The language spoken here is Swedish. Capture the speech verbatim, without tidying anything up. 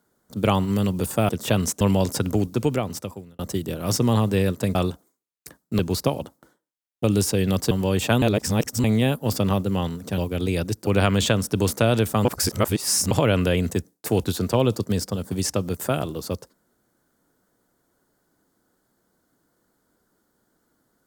brandmän och befälet tjänst normalt sett bodde på brandstationerna tidigare. Alltså man hade helt enkelt en bostad. Följde sig naturen var i tjänst länge och sen hade man kan laga ledigt. Och det här med tjänstebostäder fanns också var ända in till tvåtusentalet åtminstone för vissa befäl. Då, så att